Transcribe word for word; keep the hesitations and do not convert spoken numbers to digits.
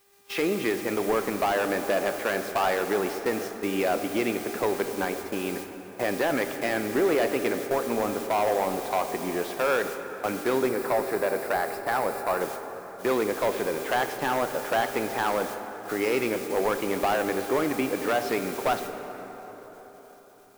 changes in the work environment that have transpired really since the uh, beginning of the COVID nineteen pandemic, and really I think an important one to follow on the talk that you just heard on building a culture that attracts talent. Part of building a culture that attracts talent, attracting talent, creating a, a working environment is going to be addressing questions